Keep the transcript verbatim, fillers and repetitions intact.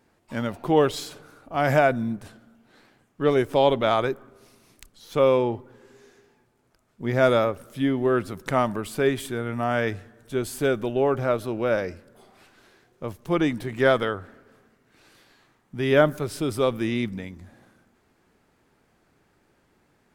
And of course, I hadn't really thought about it. So we had a few words of conversation, and I just said, the Lord has a way of putting together the emphasis of the evening.